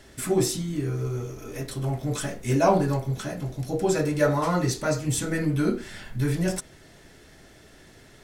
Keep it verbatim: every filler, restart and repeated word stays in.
Il faut aussi euh, être dans le concret. Et là, on est dans le concret. Donc on propose à des gamins, l'espace d'une semaine ou deux, de venir